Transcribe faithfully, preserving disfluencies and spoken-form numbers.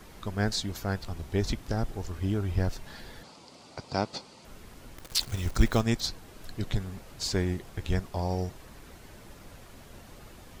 commands you find on the basic tab. Over here you have a tab. When you click on it, you can say again all